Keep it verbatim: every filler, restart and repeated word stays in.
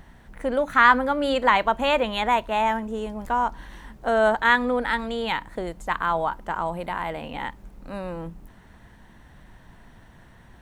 คือลูกค้ามันก็มีหลายประเภทอย่างเงี้ยแหละแกบางทีมันก็เอออ้างนู่นอ้างนี่อ่ะคือจะเอาอ่ะจะเอาให้ได้อะไรเงี้ยอืม